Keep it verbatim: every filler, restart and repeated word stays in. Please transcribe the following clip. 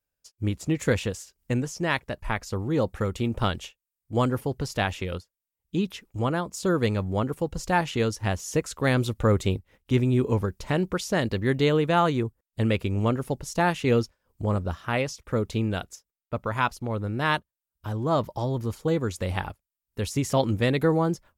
Meets nutritious in the snack that packs a real protein punch. Wonderful Pistachios. Each one-ounce serving of Wonderful Pistachios has six grams of protein, giving you over ten percent of your daily value and making Wonderful Pistachios one of the highest protein nuts. But perhaps more than that, I love all of the flavors they have. Their sea salt and vinegar ones